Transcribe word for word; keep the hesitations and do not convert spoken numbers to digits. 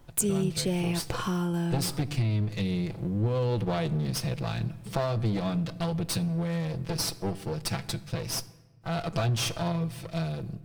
D J Apollo. This became a worldwide news headline, far beyond Alberton, where this awful attack took place. Uh, a bunch of um,